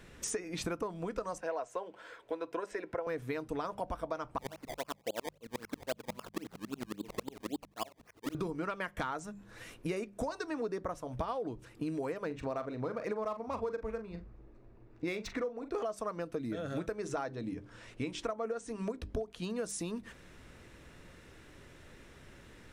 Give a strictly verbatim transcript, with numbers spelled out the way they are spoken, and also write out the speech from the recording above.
Estreitou muito a nossa relação quando eu trouxe ele pra um evento lá no Copacabana Park. Ele dormiu na minha casa. E aí, quando eu me mudei pra São Paulo, em Moema, a gente morava ali em Moema, ele morava uma rua depois da minha. E a gente criou muito relacionamento ali, uhum. muita amizade ali. E a gente trabalhou, assim, muito pouquinho, assim...